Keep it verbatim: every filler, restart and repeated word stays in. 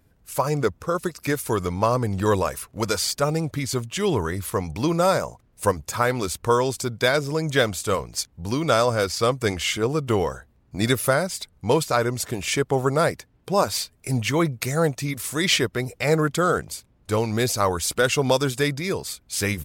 Find the perfect gift for the mom in your life with a stunning piece of jewelry from Blue Nile. From timeless pearls to dazzling gemstones, Blue Nile has something she'll adore. Need it fast? Most items can ship overnight. Plus, enjoy guaranteed free shipping and returns. Don't miss our special Mother's Day deals. Save